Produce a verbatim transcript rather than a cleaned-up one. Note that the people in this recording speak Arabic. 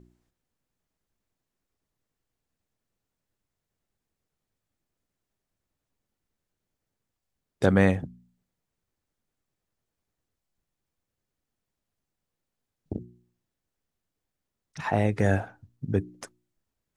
تمام. حاجة بت